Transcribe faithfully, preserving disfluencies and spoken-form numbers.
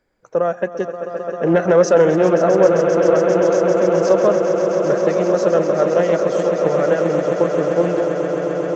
اختراع حتة إن إحنا مثلا اليوم الأول هنكون رايحين مثلا في من سفر، محتاجين مثلا هنريح الصبح وهنعمل دخول في الفندق